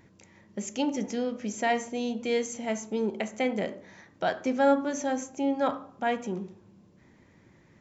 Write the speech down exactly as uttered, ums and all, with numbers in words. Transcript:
a scheme to do precisely this has been extended but developers are still not biting